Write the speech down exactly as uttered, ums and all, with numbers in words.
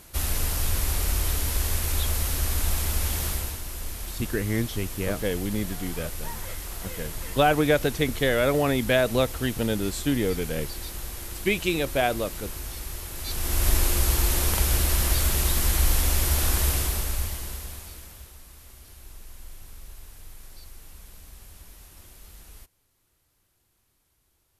Secret handshake, yeah. Okay, we need to do that then. Okay. Glad we got that taken care of. I don't want any bad luck creeping into the studio today. Speaking of bad luck...